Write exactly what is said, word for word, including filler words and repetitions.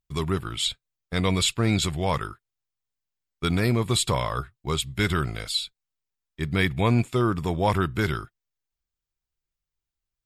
the rivers, and on the springs of water. The name of the star was Bitterness. It made one-third of the water bitter.